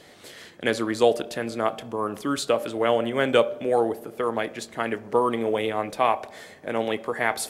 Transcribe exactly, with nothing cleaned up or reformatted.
And as a result, it tends not to burn through stuff as well, and you end up more with the thermite just kind of burning away on top and only perhaps